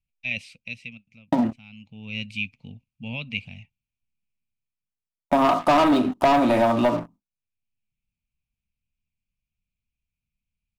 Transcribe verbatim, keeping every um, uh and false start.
ऐस, ऐसे मतलब इंसान को या जीप को बहुत देखा है। कहाँ कहाँ मिल कहाँ मिलेगा मतलब?